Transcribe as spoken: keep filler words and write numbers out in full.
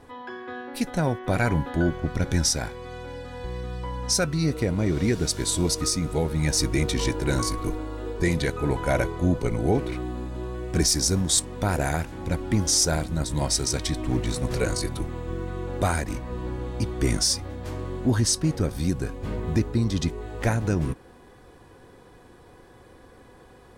Que tal parar um pouco para pensar? Sabia que a maioria das pessoas que se envolvem em acidentes de trânsito tende a colocar a culpa no outro? Precisamos parar para pensar nas nossas atitudes no trânsito. Pare e pense. O respeito à vida depende de cada um.